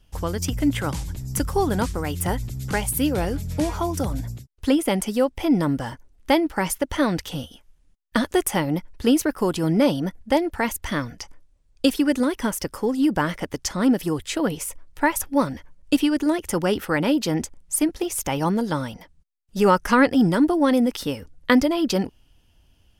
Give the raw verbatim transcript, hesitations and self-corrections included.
Quality control. To call an operator, press zero or hold on. Please enter your PIN number, then press the pound key. At the tone, please record your name, then press pound. If you would like us to call you back at the time of your choice, press one. If you would like to wait for an agent, simply stay on the line. You are currently number one in the queue, and an agent